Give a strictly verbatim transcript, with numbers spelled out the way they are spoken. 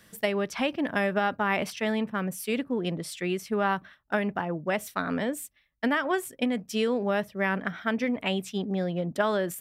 They were taken over by Australian pharmaceutical industries who are owned by Wesfarmers, and that was in a deal worth around one hundred eighty million dollars.